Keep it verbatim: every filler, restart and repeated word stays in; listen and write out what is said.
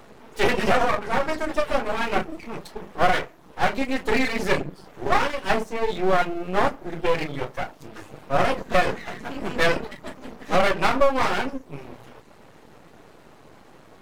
Change our agriculture no, all right. I'll give you three reasons why I say you are not repairing your car. All right, tell, tell. All right, number one,